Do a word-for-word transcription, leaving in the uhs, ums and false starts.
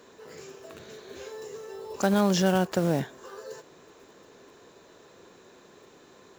канал жара тв